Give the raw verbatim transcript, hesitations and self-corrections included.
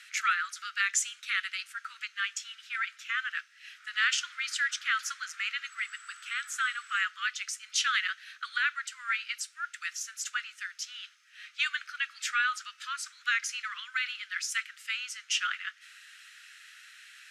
Trials of a vaccine candidate for COVID nineteen here in Canada. The National Research Council has made an agreement with CanSino Biologics in China, a laboratory it's worked with since twenty thirteen. Human clinical trials of a possible vaccine are already in their second phase in China.